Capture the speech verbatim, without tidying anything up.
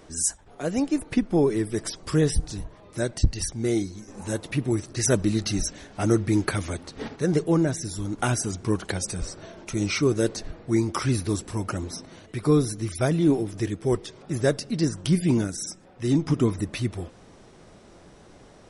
I think if people have expressed that dismay that people with disabilities are not being covered, then the onus is on us as broadcasters to ensure that we increase those programs. Because the value of the report is that it is giving us the input of the people.